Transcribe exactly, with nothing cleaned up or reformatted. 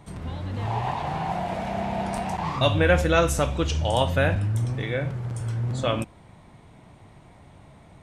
अब मेरा फिलहाल सब कुछ ऑफ है, ठीक है। सो